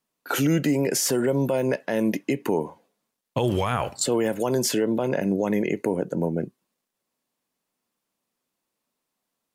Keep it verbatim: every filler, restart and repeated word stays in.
including Seremban and Ipoh. Oh, wow. So we have one in Seremban and one in Ipoh at the moment.